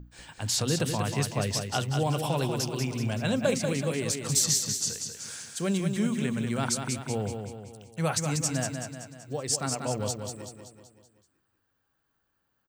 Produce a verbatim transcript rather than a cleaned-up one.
and solidified his place as one of Hollywood's leading men. And then basically what you've got here is consistency. So when you Google him and you ask people, you ask the internet what his stand-up role was,